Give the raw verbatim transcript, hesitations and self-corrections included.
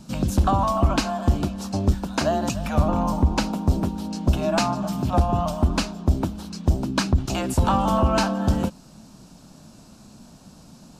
It's alright, let it go. Get on the floor. It's alright.